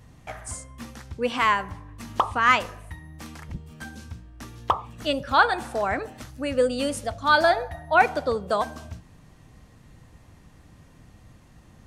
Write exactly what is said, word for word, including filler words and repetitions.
we have five. In colon form, we will use the colon or tutuldok